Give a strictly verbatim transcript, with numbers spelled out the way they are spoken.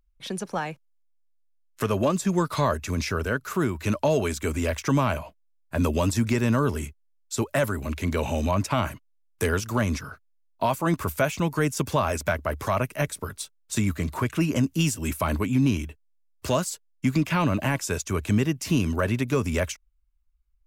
Restrictions apply. For the ones who work hard to ensure their crew can always go the extra mile, and the ones who get in early so everyone can go home on time, there's Grainger, offering professional-grade supplies backed by product experts so you can quickly and easily find what you need. Plus, you can count on access to a committed team ready to go the extra